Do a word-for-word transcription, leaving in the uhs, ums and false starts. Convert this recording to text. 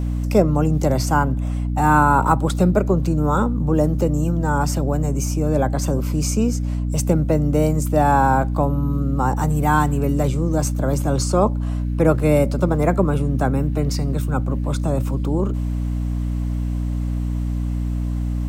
que molt interessant. Eh, apostem per continuar, volem tenir una següent edició de la Casa d'Oficis, estem pendents de com anirà a nivell d'ajudes a través del S O C, però que de tota manera com a Ajuntament pensem que és una proposta de futur.